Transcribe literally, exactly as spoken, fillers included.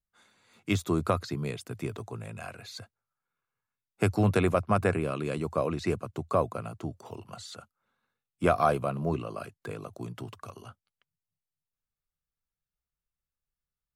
Istui kaksi miestä tietokoneen ääressä. He kuuntelivat materiaalia, joka oli siepattu kaukana Tukholmassa, ja aivan muilla laitteilla kuin tutkalla.